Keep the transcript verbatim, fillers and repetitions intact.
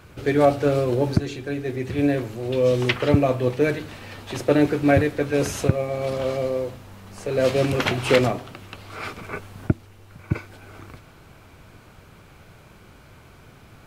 În perioada optzeci și trei de vitrine lucrăm la dotări și sperăm cât mai repede să, să le avem funcțional.